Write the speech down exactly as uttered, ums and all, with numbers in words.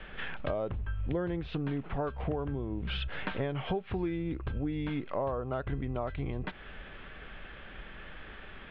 uh, learning some new parkour moves, and hopefully we are not going to be knocking in